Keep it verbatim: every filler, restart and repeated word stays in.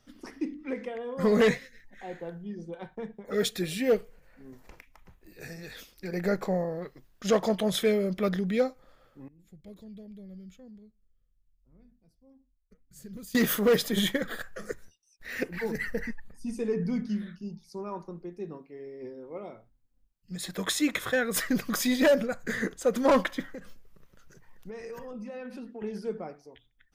Triple carrément. Ouais. Ah, t'abuses là. Ouais, je te jure. Mm. Il y a les gars, quand... genre quand on se fait un plat de loubia, mm. faut pas qu'on dorme dans la même chambre. Ah ouais, à ce point. C'est nocif, ouais, je te jure. Bon, si c'est les deux qui, qui, qui sont là en train de péter, donc euh, voilà. Mais c'est toxique, frère, c'est l'oxygène là. Ça te manque, tu. Mais on dit la même chose pour les œufs, par exemple.